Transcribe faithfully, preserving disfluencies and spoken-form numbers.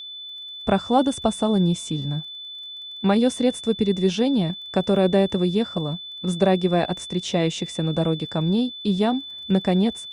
Прохлада спасала не сильно. Мое средство передвижения, которое до этого ехало, вздрагивая от встречающихся на дороге камней и ям, наконец,